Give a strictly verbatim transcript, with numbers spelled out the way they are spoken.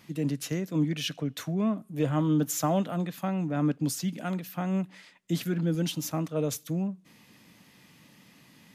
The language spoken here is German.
Identität, um jüdische Kultur. Wir haben mit Sound angefangen, wir haben mit Musik angefangen. Ich würde mir wünschen, Sandra, dass du